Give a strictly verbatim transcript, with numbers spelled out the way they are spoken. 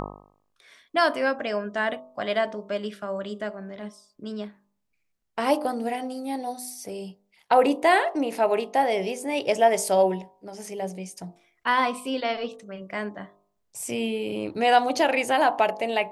No, te iba a preguntar cuál era tu peli favorita cuando eras niña. Ay, cuando era niña, no sé. Ahorita mi favorita de Disney es la de Soul. No sé si la has visto. Ay, sí, la he visto, me encanta. Sí, me da mucha risa la parte en la